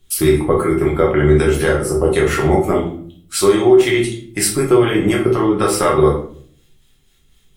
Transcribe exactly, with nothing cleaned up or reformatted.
Шли к покрытым каплями дождя запотевшим окнам, в свою очередь испытывали некоторую досаду.